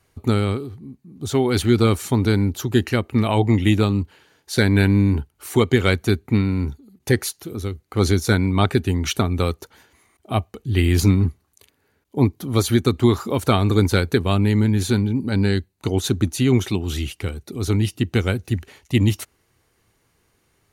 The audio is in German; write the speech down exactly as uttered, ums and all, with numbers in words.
Naja, so als würde er von den zugeklappten Augenlidern seinen vorbereiteten Text, also quasi seinen Marketingstandard ablesen. Und was wir dadurch auf der anderen Seite wahrnehmen, ist ein, eine große Beziehungslosigkeit. Also nicht die, bereit, die, die nicht